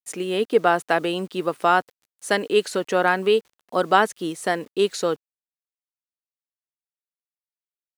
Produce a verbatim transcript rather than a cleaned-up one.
اس لیے کہ بعض تابعین کی وفات سنہ ایک سو چورانوے اور بعض کی سنہ ایک سو